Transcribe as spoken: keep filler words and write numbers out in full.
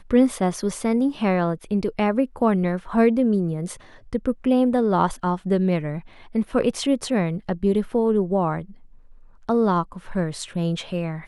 princess was sending heralds into every corner of her dominions to proclaim the loss of the mirror, and for its return a beautiful reward, a lock of her strange hair.